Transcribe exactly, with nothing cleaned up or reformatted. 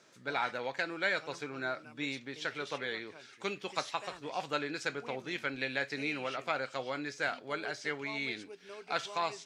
بالعادة وكانوا لا يتصلون بي بشكل طبيعي. كنت قد حققت أفضل نسب توظيفا للاتينيين والأفارقة والنساء والآسيويين، أشخاص